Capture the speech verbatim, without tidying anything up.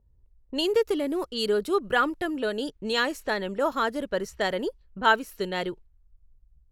నిందితులను ఈరోజు బ్రాంప్టన్లోని న్యాయస్థానంలో హాజరుపరుస్తారని భావిస్తున్నారు.